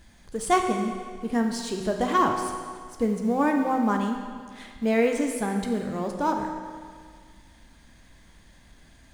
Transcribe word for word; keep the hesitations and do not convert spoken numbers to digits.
The second becomes chief of the house, spends more and more money, marries his son to an earl's daughter.